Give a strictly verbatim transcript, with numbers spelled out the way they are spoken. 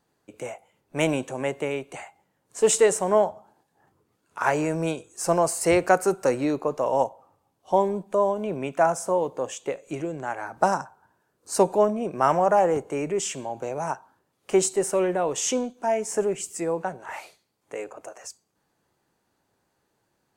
いて、目に留めていて、そしてその歩み、その生活ということを本当に満たそうとしているならば、そこに守られているしもべは、決してそれらを心配する必要がないということです。